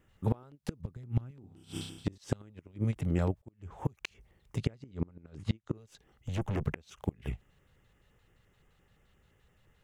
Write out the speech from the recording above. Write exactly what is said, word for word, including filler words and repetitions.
گوان تہٕ بہٕ گٔے مایوٗس زِ سٲنۍ رُومٕتۍ مٮ۪وٕ کُلۍ ہوٚکھۍ تِکیٛازِ یِمن نزدیٖک ٲس یوٗکلِپٹس کُلۍ.